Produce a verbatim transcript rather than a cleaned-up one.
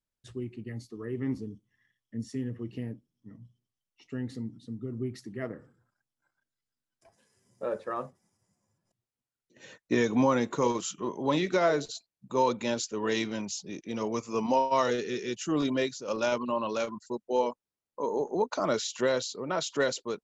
this week against the Ravens and and seeing if we can't, you know, string some some good weeks together. Uh, Teron? Yeah, good morning, Coach. When you guys go against the Ravens, you know, with Lamar, it, it truly makes eleven on eleven football. What kind of stress, or not stress, but